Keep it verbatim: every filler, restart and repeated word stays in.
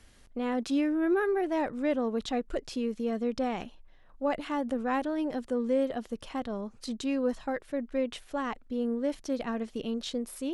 Now do you remember that riddle which I put to you the other day? What had the rattling of the lid of the kettle to do with Hartford Bridge Flat being lifted out of the ancient sea?